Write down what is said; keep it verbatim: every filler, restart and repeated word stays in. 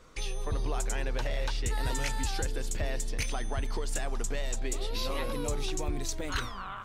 From the block, I ain't never had shit, and I must be stressed, that's past tense. Like Roddy Crorside with a bad bitch. You know, you know that she want me to spank it.